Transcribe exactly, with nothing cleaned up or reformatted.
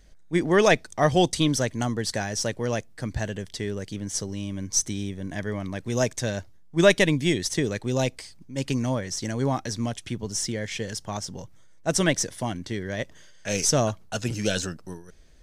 We, we're like, our whole team's like numbers guys. Like, we're like competitive too. Like, even Salim and Steve and everyone. Like, we like to, we like getting views too. Like, we like making noise. You know, we want as much people to see our shit as possible. That's what makes it fun too, right? Hey, so I think you guys were, were